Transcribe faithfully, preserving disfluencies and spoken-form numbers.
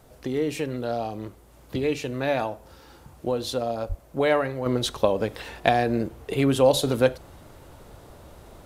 the Asian, um, the Asian male was uh, wearing women's clothing, and he was also the victim.